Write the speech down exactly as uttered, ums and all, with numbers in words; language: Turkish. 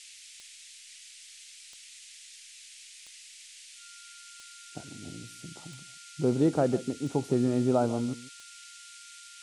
Böbreği kaybetmek mi çok sevdiğim evcil hayvanım?